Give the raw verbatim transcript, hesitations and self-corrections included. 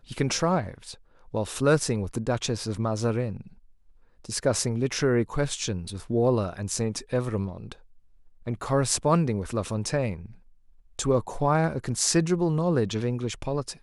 He contrived, while flirting with the Duchess of Mazarin, discussing literary questions with Waller and Saint Evremond, and corresponding with La Fontaine, to acquire a considerable knowledge of English politics.